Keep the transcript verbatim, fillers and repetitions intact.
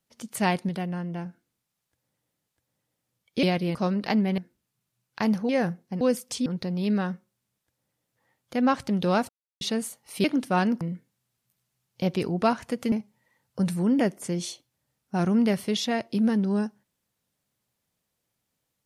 die Zeit miteinander. Ferien kommt ein Männer, ein hoher, ein hohes Team Unternehmer. Der macht im Dorf irgendwann. Er beobachtet ihn und wundert sich, warum der Fischer immer nur